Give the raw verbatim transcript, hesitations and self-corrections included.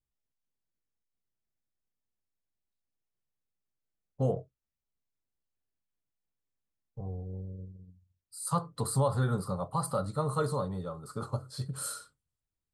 ほう。おー、さっと済ませれるんですか？なんかパスタ時間かかりそうなイメージあるんですけど、私。